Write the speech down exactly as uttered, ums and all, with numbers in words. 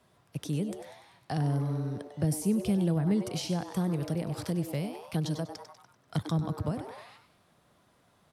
أكيد. بس يمكن لو عملت أشياء تانية بطريقة مختلفة كان جذبت أرقام أكبر.